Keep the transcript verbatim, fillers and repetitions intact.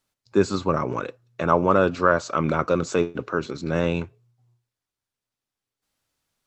this is what I wanted. And I want to address, I'm not going to say the person's name,